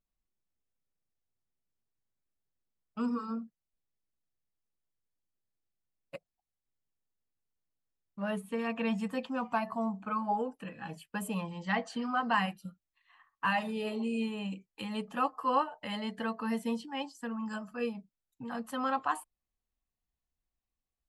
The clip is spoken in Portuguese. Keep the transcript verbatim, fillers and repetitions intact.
Uhum. Você acredita que meu pai comprou outra? Ah, tipo assim, a gente já tinha uma bike. Aí ele ele trocou, ele trocou recentemente, se eu não me engano, foi final de semana passada.